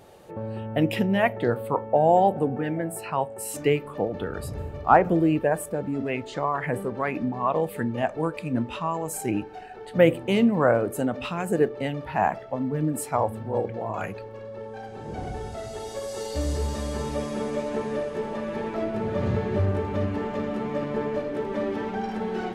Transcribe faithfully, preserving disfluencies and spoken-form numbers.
and connector for all the women's health stakeholders. I believe S W H R has the right model for networking and policy to make inroads and a positive impact on women's health worldwide.